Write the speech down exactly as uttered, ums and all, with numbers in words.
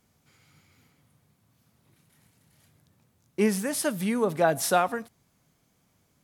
Is this a view of God's sovereignty?